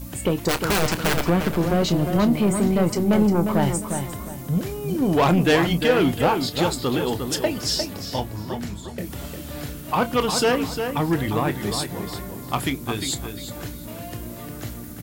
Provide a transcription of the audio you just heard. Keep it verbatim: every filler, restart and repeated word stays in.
Escape dot com to play the graphical version of One Piercing Note and many more quests. Ooh, and there you go, that's just a little taste of RuneScape. I've got to say, I really like this one. I think there's